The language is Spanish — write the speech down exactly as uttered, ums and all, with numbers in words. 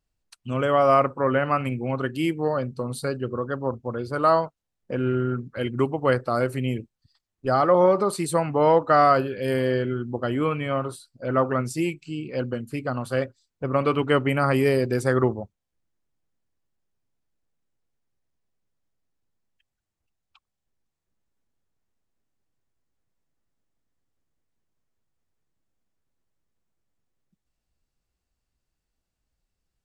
no le va a dar problema a ningún otro equipo, entonces yo creo que por, por ese lado el, el grupo pues está definido. Ya los otros sí son Boca, el Boca Juniors, el Auckland City, el Benfica, no sé, de pronto tú qué opinas ahí de, de ese grupo.